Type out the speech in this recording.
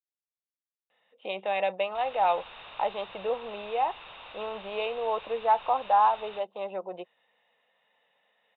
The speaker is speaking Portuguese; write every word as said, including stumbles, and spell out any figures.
Então era bem legal. A gente dormia em um dia e no outro já acordava e já tinha jogo de